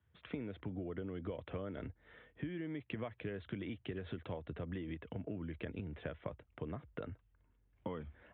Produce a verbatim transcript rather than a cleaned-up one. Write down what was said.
finnes på gården och i gathörnen. Hur mycket vackrare skulle icke resultatet ha blivit om olyckan inträffat på natten? Oj.